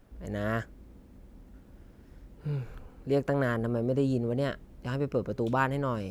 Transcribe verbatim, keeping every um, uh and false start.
ไปนะเรียกตั้งนานทำไมไม่ได้ยินวะเนี่ยอยากให้ไปเปิดประตูบ้านให้หน่อย